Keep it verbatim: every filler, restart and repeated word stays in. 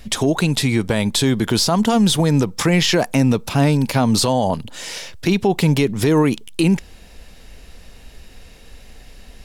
talking to your bank too, because sometimes when the pressure and the pain comes on, people can get very interested